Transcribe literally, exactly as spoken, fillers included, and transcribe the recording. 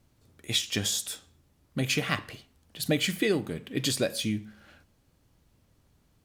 it's just makes you happy. Just makes you feel good. It just lets you